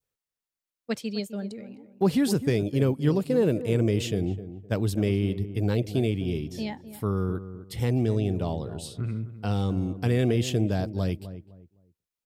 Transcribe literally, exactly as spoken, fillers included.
Watiti is the one doing it. Well, here's the thing. You know, you're looking at an animation that was made in nineteen eighty-eight yeah. for ten million dollars. Mm-hmm. Um, an animation that, like,